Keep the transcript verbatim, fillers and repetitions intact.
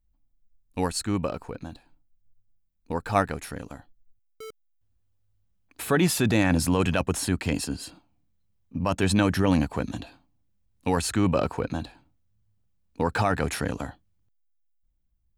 Or scuba equipment. Or cargo trailer. Freddy's sedan is loaded up with suitcases, but there's no drilling equipment. Or scuba equipment. Or cargo trailer.